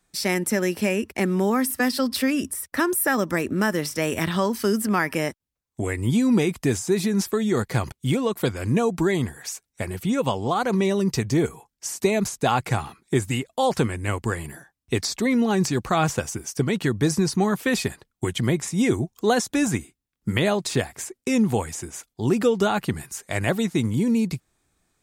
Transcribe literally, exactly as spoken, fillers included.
chantilly cake, and more special treats. Come celebrate Mother's Day at Whole Foods Market. When you make decisions for your company, you look for the no-brainers. And if you have a lot of mailing to do, Stamps dot com is the ultimate no-brainer. It streamlines your processes to make your business more efficient, which makes you less busy. Mail checks, invoices, legal documents, and everything you need to